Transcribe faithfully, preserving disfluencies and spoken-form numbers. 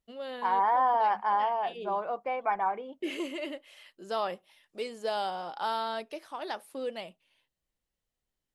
Mà không À, rảnh thế à, này. rồi ok bà nói đi. Rồi, bây giờ ờ, cái khói lập phương này